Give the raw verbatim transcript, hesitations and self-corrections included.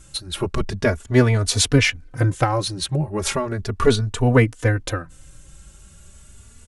Thousands were put to death merely on suspicion, and thousands more were thrown into prison to await their term.